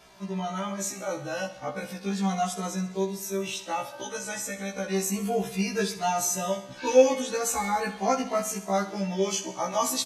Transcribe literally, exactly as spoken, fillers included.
do Manaus é cidadã, a Prefeitura de Manaus trazendo todo o seu staff, todas as secretarias envolvidas na ação, todos dessa área podem participar conosco. A nossa